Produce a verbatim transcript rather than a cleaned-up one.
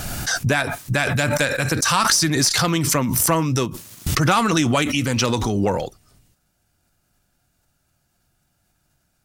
that that that that, that the toxin is coming from from the predominantly white evangelical world.